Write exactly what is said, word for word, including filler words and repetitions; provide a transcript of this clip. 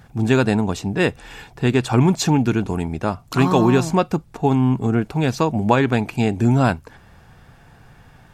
문제가 되는 것인데 되게 젊은 층들을 노립니다. 그러니까 아. 오히려 스마트폰을 통해서 모바일 뱅킹에 능한